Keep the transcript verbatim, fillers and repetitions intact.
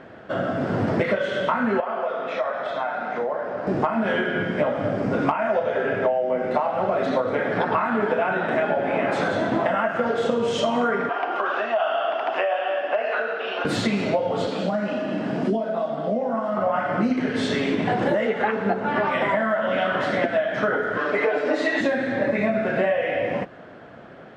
Because I knew I wasn't the sharpest knife in the drawer. I knew, you know, that my elevator didn't go all the way to the top. Nobody's perfect. I knew that I didn't have all the answers. And I felt so sorry for them that they couldn't even see what was plain. What a moron like me could see. They couldn't inherently understand that truth. Because this isn't, at the end of the day,